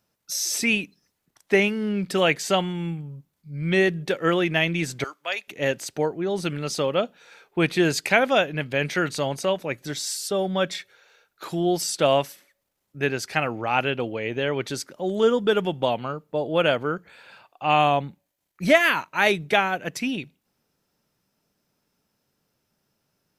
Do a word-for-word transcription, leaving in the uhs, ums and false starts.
seat thing to like some mid to early nineties dirt bike at Sport Wheels in Minnesota, which is kind of a, an adventure its own self. Like there's so much cool stuff that is kind of rotted away there, which is a little bit of a bummer, but whatever. Um, yeah, I got a team.